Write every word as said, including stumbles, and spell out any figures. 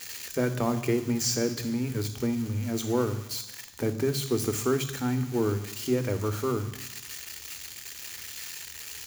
That dog gave me said to me as plainly as words that this was the first kind word he had ever heard.